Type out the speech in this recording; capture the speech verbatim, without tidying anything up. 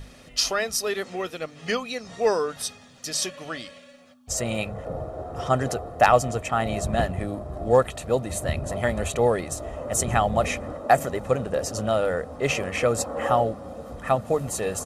translated more than a million words, disagree. Seeing hundreds of thousands of Chinese men who work to build these things and hearing their stories and seeing how much effort they put into this is another issue, and it shows how, how important this is.